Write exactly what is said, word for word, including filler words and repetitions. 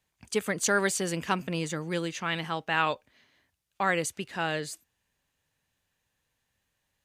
different services and companies are really trying to help out artists because